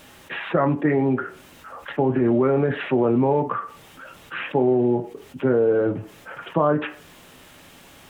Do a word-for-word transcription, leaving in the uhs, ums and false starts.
something for the awareness for Almog, for the fight